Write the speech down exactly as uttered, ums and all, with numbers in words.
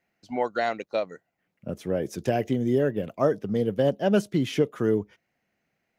There's more ground to cover. That's right. So tag team of the year again, Art, the main event, M S P Shook Crew,